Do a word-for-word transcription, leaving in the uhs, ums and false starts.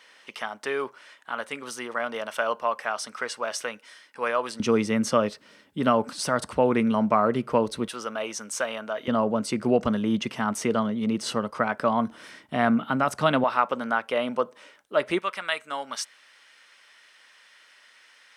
you can't do. And I think it was the Around the N F L podcast, and Chris Westling, who I always enjoy his insight, you know, starts quoting Lombardi quotes, which was amazing, saying that, you know, once you go up on a lead, you can't sit on it, you need to sort of crack on. Um, and that's kind of what happened in that game. But like, people can make no mistake.